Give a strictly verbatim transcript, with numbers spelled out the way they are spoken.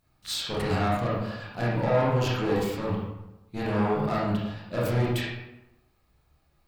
what will happen. I'm always grateful, you know, and every t-